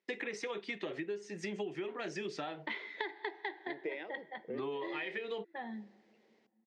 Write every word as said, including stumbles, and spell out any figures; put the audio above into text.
Você cresceu aqui, tua vida se desenvolveu no Brasil, sabe? Entendo. No, aí veio o Dom